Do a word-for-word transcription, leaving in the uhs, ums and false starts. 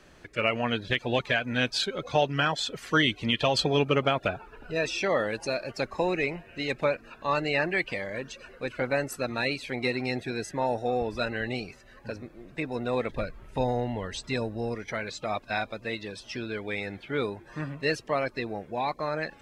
that I wanted to take a look at, and it's called Mouse Free. Can you tell us a little bit about that? Yeah, sure. It's a it's a coating that you put on the undercarriage, which prevents the mice from getting into the small holes underneath. Because people know to put foam or steel wool to try to stop that, but they just chew their way in through. Mm-hmm. This product, they won't walk on it.